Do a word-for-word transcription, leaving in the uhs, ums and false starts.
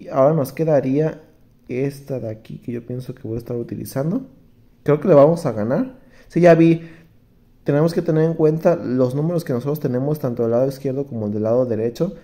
Ahora nos quedaría esta de aquí que yo pienso que voy a estar utilizando. Creo que le vamos a ganar. Sí, ya vi. Tenemos que tener en cuenta los números que nosotros tenemos tanto del lado izquierdo como del lado derecho.